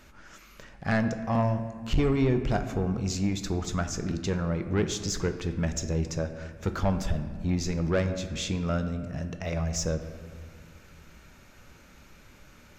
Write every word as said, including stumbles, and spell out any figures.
And our Curio platform is used to automatically generate rich descriptive metadata for content using a range of machine learning and A I services.